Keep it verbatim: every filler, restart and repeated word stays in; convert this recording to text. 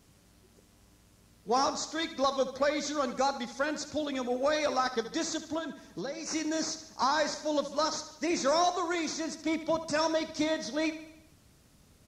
Wild streak, love of pleasure, ungodly friends pulling him away, a lack of discipline, laziness, eyes full of lust. These are all the reasons people tell me kids leave